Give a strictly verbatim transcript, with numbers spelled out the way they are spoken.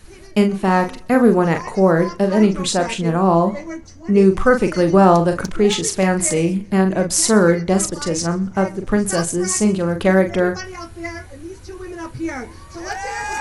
In fact, everyone at court, of any perception at all, knew perfectly well the capricious fancy and absurd despotism of the princess's singular character.